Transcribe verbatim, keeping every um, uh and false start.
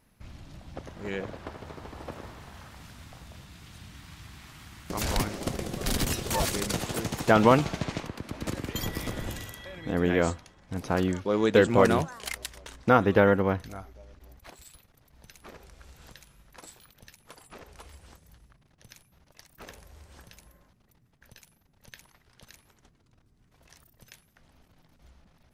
Yeah. I'm going. Down one. There we nice. go. That's how you. Wait, wait, there's more now? No, they died right away. No.